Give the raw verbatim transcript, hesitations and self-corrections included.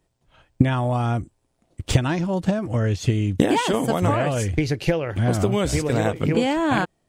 Now, uh, can I hold him, or is he? Yeah, yes, sure. Why not? Really? He's a killer. What's the worst that's going to happen? He will, yeah.